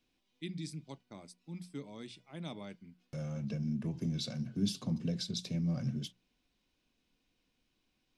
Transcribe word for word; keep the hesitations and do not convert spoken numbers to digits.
in diesen Podcast und für euch einarbeiten. Äh, denn Doping ist ein höchst komplexes Thema, ein höchst